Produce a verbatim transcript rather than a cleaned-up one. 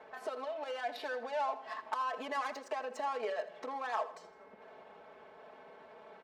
Absolutely, I sure will. Uh, you know, I just got to tell you, throughout